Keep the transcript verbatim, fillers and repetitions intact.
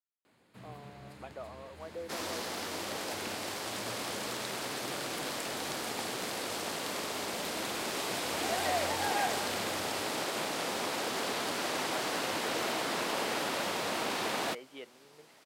Ờ, bạn đỏ ở ngoài đời lâu rồi. Để diện